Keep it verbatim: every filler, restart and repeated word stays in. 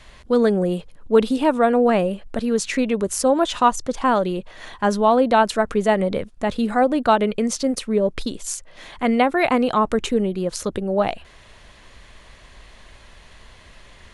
Willingly would he have run away, but he was treated with so much hospitality as Wali Dad's representative that he hardly got an instant's real peace, and never any opportunity of slipping away.